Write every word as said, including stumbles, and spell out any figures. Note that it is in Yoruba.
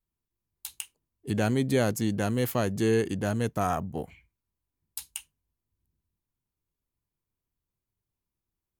ìdá méjì àti ìdá mẹ́fà jẹ́ ìdá mẹ́ta àbọ̀.